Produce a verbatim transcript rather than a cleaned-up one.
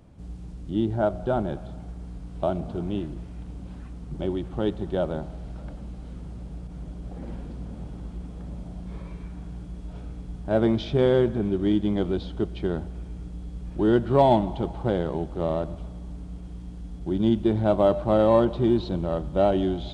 Ye have done it unto me. May we pray together. Having shared in the reading of the Scripture, we're drawn to prayer, O God. We need to have our priorities and our values